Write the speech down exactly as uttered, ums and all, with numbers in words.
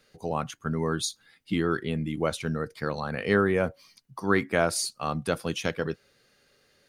local entrepreneurs here in the Western North Carolina area. Great guests. Um, definitely check everything